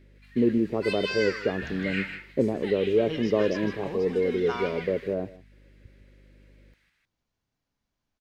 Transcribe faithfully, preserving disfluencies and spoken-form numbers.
maybe you talk about a Paris Johnson then in that regard, who has some guard and tackle ability as well. But uh,